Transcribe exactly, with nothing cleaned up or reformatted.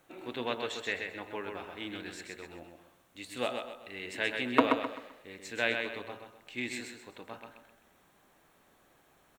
言葉として残ればいいのですけども、実は、えー、最近では、えー、辛いことと傷つく言葉、